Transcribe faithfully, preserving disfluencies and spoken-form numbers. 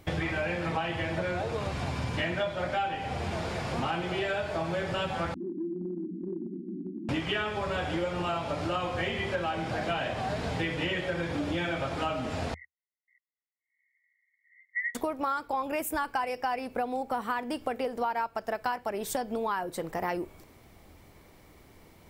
શ્રી નરેન્દ્રભાઈ કેન્દ્ર કેન્દ્ર સરકારે માનવીય સંવેદના દિવ્યાંગોના જીવનમાં બદલાવ કઈ રીતે લાવી શકાય તે દેશ અને દુનિયાને બતાવ્યું. રાજકોટમાં કોંગ્રેસના કાર્યકારી પ્રમુખ હાર્દિક પટેલ દ્વારા પત્રકાર પરિષદનું આયોજન કરાયું.